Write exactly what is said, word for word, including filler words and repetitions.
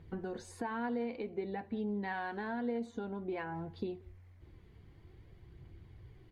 dorsale e della pinna anale sono bianchi.